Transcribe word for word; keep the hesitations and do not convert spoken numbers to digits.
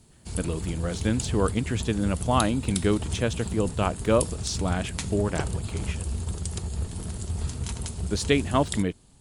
Midlothian residents who are interested in applying can go to chesterfield.gov slash board application. The State Health Commission